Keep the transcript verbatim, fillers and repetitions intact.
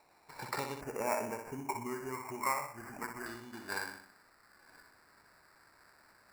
verkörperte er in der Filmkomödie Hurra, wir sind Magdalene gesellen.